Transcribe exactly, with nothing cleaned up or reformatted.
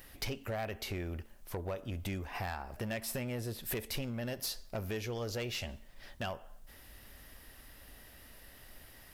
Take gratitude for what you do have. The next thing is, is fifteen minutes of visualization. Now,